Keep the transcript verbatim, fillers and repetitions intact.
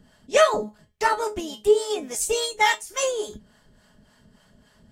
Yo, double B D in the C, that's me!